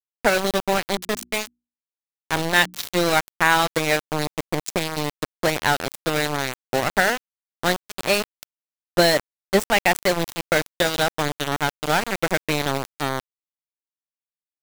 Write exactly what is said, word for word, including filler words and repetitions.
her a little more interesting. I'm not sure how they are going to continue to play out a storyline for her on T H, but just like I said when she first showed up on General Hospital, I remember her being on um,